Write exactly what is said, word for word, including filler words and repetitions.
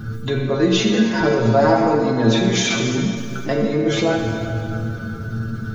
De polysje hat it wapen yn it hús fûn en yn beslach.